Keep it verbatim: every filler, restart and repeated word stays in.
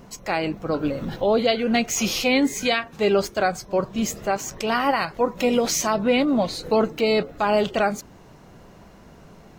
cae el problema. Hoy hay una exigencia de los transportistas clara, porque lo sabemos, porque para el transporte